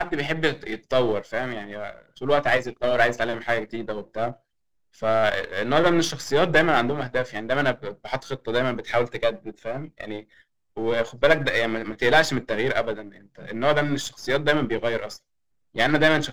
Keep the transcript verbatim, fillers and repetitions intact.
حد بيحب يت- يتطور، فاهم يعني، طول الوقت عايز يتطور، عايز يتعلم حاجه جديده وبتاع. فالنوع ده من الشخصيات دايما عندهم اهداف، يعني دايما ب- بحط خطه، دايما بتحاول تجدد، فاهم يعني. وخد بالك ده يعني ما ما تقلقش من التغيير ابدا، انت النوع ده من الشخصيات دايما بيغير اصلا. يعني انا دايما